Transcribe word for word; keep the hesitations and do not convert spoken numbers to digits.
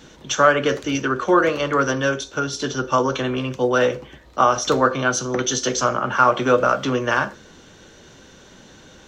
to try to get the, the recording and or the notes posted to the public in a meaningful way. Uh, still working on some of the logistics on, on how to go about doing that.